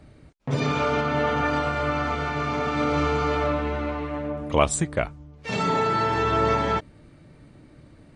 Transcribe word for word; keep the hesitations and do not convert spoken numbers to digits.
Klasika